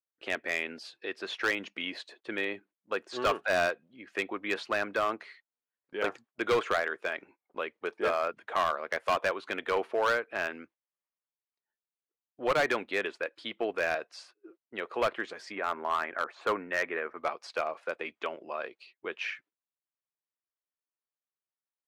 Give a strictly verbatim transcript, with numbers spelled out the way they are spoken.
campaigns. It's a strange beast to me. Like, stuff mm. that you think would be a slam dunk. Yeah. Like, the Ghost Rider thing. Like, with yeah. uh, the car. Like, I thought that was going to go for it, and what I don't get is that people that, you know, collectors I see online are so negative about stuff that they don't like, which